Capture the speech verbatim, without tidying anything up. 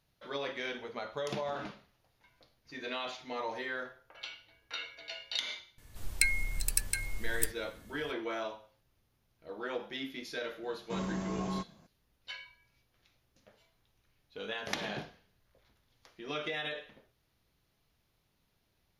really good with my Pro Bar. See the notched model here. Marries up really well. A real beefy set of forest plundery tools. So that's that. If you look at it,